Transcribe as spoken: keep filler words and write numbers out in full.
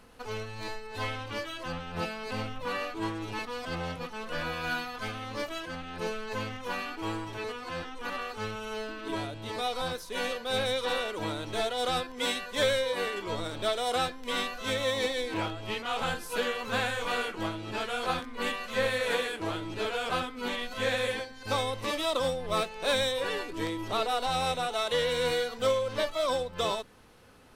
Sur mer, loin de leur amitié, loin de leur amitié. Il y a des marins sur mer, loin de leur amitié, loin de leur amitié. Quand ils viendront à terre, j'ai fa la la la la, nous les ferons danser.